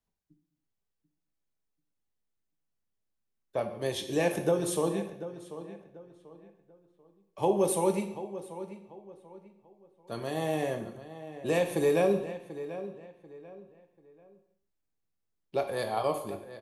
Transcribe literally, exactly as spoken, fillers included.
طب ماشي، لعب في الدوري السعودي. هو سعودي. تمام. لعب في الهلال. لا، اعرف لي.